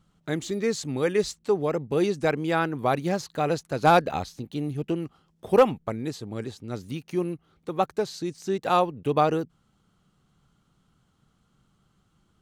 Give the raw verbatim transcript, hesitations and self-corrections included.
أمۍ سٕنٛدِس مٲلِس تہٕ وۄرٕ بٲیِس درمِیان واریاہس کالس تضاد آسنہٕ کِنۍ ہیوٚتُن خُرم پنٛنِس مٲلِس نزدیٖک یُن تہٕ وقتس سۭتۍ سۭتۍ آو دُبارٕ